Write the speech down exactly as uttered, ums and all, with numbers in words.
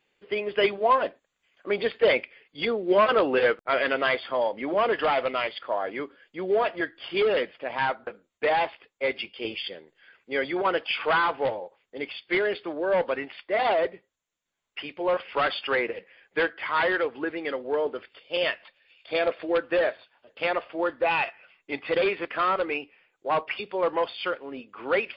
things they want. I mean, just think, you want to live in a nice home. You want to drive a nice car. You, you want your kids to have the best education. You know, you want to travel and experience the world, but instead, people are frustrated. They're tired of living in a world of can't, can't afford this, can't afford that. In today's economy, while people are most certainly grateful